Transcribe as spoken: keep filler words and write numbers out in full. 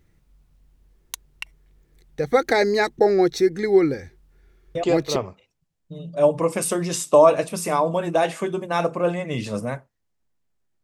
Teƒe kae miakpɔ ŋɔtiegliwo le? Que é a trama? É um professor de história. É tipo assim, a humanidade foi dominada por alienígenas, né?